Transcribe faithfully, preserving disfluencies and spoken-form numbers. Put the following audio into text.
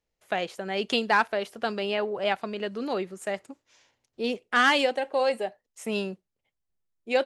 festa, né? E quem dá a festa também é, o, é a família do noivo, certo? E, ah, e outra coisa, sim. E